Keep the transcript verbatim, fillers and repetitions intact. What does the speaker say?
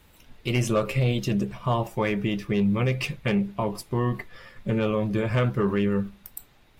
It is located halfway between Munich and Augsburg and along the Amper river.